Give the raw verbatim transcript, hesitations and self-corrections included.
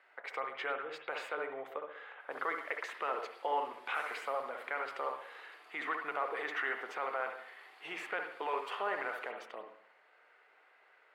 Pakistani journalist, best-selling author, and great expert on Pakistan and Afghanistan. He's written about the history of the Taliban. He spent a lot of time in Afghanistan.